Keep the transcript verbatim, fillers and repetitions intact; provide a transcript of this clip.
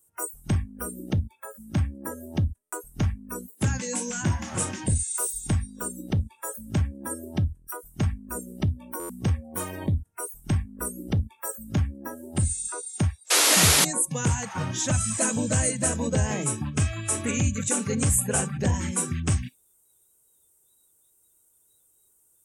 Шапка будай да будай, ты, девчонка, не страдай.